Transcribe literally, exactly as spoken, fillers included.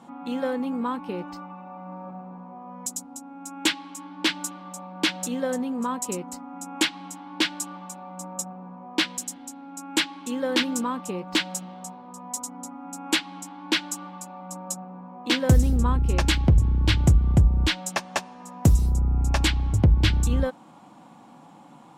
E-learning market. E-learning market. E-learning market. E-learning market. E-learning